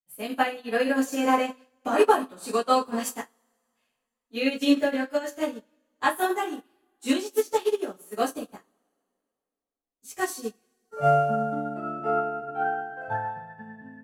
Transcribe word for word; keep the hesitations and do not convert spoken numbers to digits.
先輩にいろいろ教えられ、バリバリと仕事をこなした。友人と旅行したり、遊んだり、充実した日々を過ごしていた。しかし、